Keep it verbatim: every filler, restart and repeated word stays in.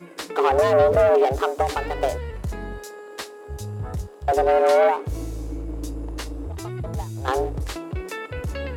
ก่อนหน้านี้ไม่เห็นทำตัวปกติเราจะไม่รู้หรอกแบบนั้น